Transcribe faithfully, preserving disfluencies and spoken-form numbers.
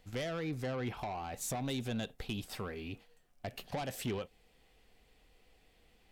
very, very high. Some even at P three. Uh, quite a few at